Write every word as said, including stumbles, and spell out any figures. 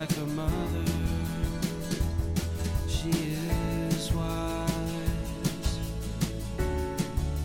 like her mother. She is wise.